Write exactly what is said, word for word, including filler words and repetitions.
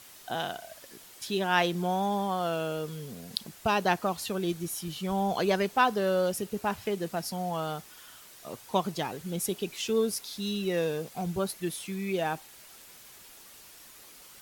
euh, tiraillement, euh, pas d'accord sur les décisions. Il y avait pas de, c'était pas fait de façon euh, cordiale, mais c'est quelque chose qui, euh, on bosse dessus et à-